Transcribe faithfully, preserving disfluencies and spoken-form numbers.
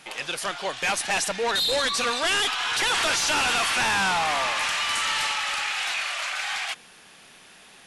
Into the front court, bounce pass to Morgan. Morgan to the rack. Count the shot of the foul.